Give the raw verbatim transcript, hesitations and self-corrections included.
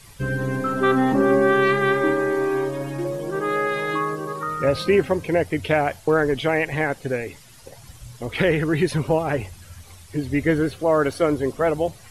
Yeah, Steve from Connected Cat wearing a giant hat today. Okay, the reason why is because this Florida sun's incredible.